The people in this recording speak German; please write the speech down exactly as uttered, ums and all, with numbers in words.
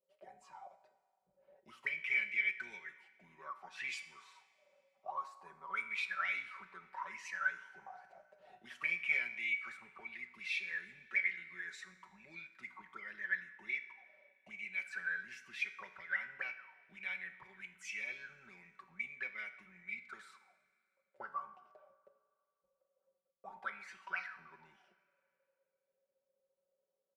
Gänsehaut. Ich denke an die Rhetorik, die der Faschismus aus dem Römischen Reich und dem Kaiserreich gemacht hat. Ich denke an die kosmopolitische, interreligiöse und multikulturelle Realität, die die nationalistische Propaganda in einen provinziellen und minderwertigen Mythos verwandelt hat. Und da muss ich lachen, wenn ich